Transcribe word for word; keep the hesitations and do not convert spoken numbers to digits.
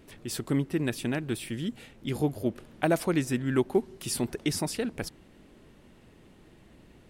Et ce comité national de suivi, il regroupe à la fois les élus locaux qui sont essentiels parce que